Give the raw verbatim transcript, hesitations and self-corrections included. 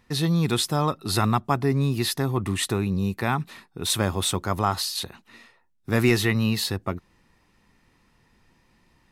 Vězení dostal za napadení jistého důstojníka, svého soka v lásce. Ve vězení se pak